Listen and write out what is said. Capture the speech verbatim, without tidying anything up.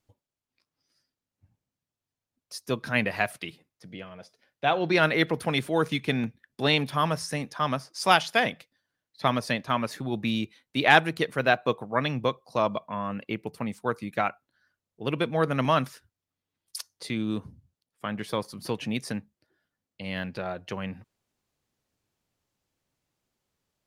still kind of hefty, to be honest. That will be on April twenty-fourth. You can blame Thomas Saint Thomas slash thank Thomas Saint Thomas, who will be the advocate for that book, Running Book Club, on April twenty-fourth. You got a little bit more than a month to find yourself some Solzhenitsyn and uh, join